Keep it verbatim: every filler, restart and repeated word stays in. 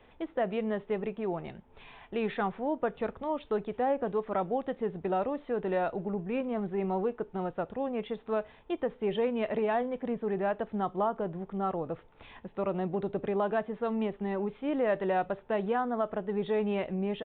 и стабильности в регионе. Ли Шанфу подчеркнул, что Китай готов работать с Беларусью для углубления взаимовыгодного сотрудничества и достижения реальных результатов на благо двух народов. Стороны будут прилагать совместные усилия для постоянного продвижения международного